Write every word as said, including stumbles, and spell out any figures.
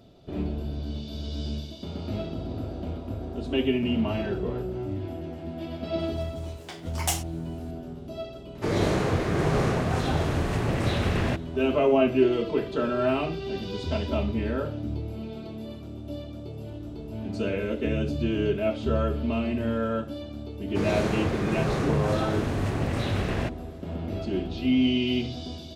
Let's make it an E minor chord. Then if I want to do a quick turnaround, I can just kind of come here and say, okay, let's do an F sharp minor. We can navigate to the next chord, to a G,